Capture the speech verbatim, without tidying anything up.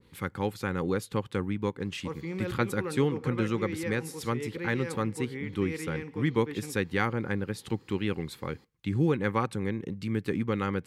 Verkauf seiner U S-Tochter Reebok entschieden. Die Transaktion könnte sogar bis März zweitausendeinundzwanzig durch sein. Reebok ist seit Jahren ein Restrukturierungsfall. Die hohen Erwartungen, die mit der Übernahme